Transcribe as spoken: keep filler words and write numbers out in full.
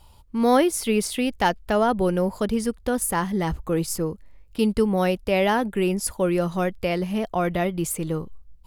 মই শ্ৰী শ্ৰী টাট্টাৱা বনৌষধিযুক্ত চাহ লাভ কৰিছোঁ, কিন্তু মই টেৰা গ্ৰীণছ সৰিয়হৰ তেল হে অৰ্ডাৰ দিছিলোঁ।